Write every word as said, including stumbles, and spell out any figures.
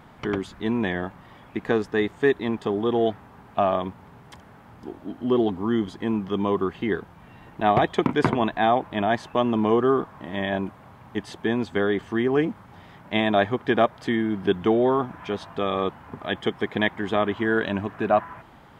in there because they fit into little um, little grooves in the motor here. Now I took this one out and I spun the motor and it spins very freely, and I hooked it up to the door. Just uh, I took the connectors out of here and hooked it up